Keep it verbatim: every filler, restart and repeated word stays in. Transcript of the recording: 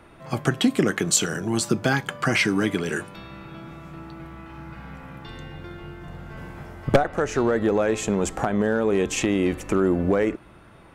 Of particular concern was the back pressure regulator. Back pressure regulation was primarily achieved through weight